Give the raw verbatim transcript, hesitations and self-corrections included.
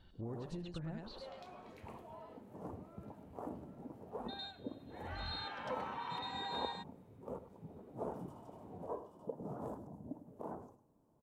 War tits, perhaps?